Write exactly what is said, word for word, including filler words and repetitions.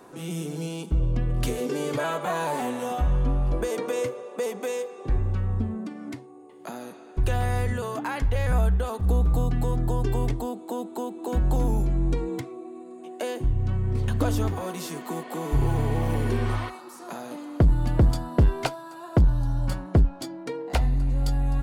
Mimi, give me my body, baby, baby. Girl, I dare odo cuckoo, cuckoo, cuckoo, cuckoo, cuckoo. Eh, cause your body she cuckoo.